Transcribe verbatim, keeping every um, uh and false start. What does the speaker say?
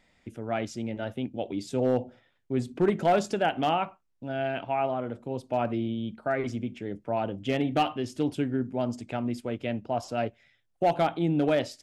for racing. And I think what we saw was pretty close to that mark, uh, highlighted, of course, by the crazy victory of Pride of Jenny. But there's still two Group Ones to come this weekend, plus a Quokka in the West